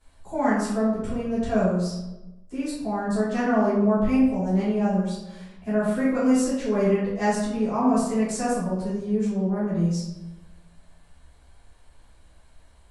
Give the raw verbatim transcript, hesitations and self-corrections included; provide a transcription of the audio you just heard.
Corns from between the toes. These corns are generally more painful than any others, and are frequently situated as to be almost inaccessible to the usual remedies.